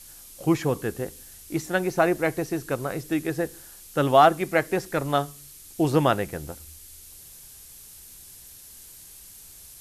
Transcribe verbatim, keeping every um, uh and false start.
खुश होते थे। इस तरह की सारी प्रैक्टिसेस करना, इस तरीके से तलवार की प्रैक्टिस करना उस ज़माने के अंदर